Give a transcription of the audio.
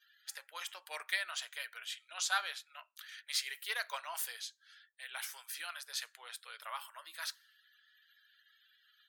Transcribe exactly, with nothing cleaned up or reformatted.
este puesto porque no sé qué, pero si no sabes, no, ni siquiera conoces eh, las funciones de ese puesto de trabajo, no digas